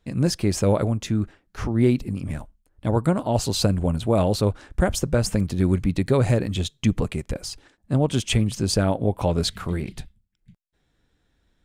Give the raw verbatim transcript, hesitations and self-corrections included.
In this case, though, I want to create an email. Now, we're going to also send one as well, so perhaps the best thing to do would be to go ahead and just duplicate this. And we'll just change this out. We'll call this create.